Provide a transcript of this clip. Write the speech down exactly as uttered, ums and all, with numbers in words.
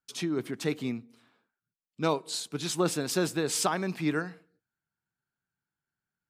two if you're taking notes. But just listen. It says this, Simon Peter,